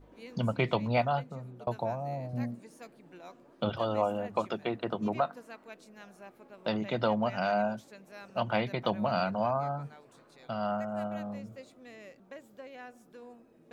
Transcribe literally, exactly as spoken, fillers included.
Nhưng mà Więc cây tùng jeżeli nghe nie nó będzie đâu có. wybudowany tak wysoki blok, Ừ to thôi my rồi, còn từ cây stracimy. cây tùng Nie đúng wiem, đó. kto zapłaci nam za Tại vì cây fotowoltaikę, tùng bo á ja nawet hả, oszczędzałam na ông thấy górze cây parę tùng á hả, łazienek nó jako nauczyciel. Tak naprawdę à, jesteśmy bez dojazdu,